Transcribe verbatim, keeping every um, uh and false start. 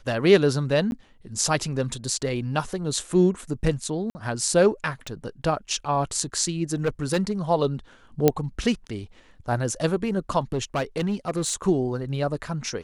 Their realism, then, inciting them to disdain nothing as food for the pencil, has so acted that Dutch art succeeds in representing Holland more completely than has ever been accomplished by any other school in any other country.